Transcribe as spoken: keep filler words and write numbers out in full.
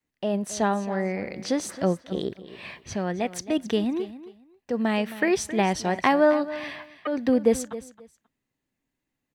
and some were just okay. So let's begin. To my first lesson, I will will do this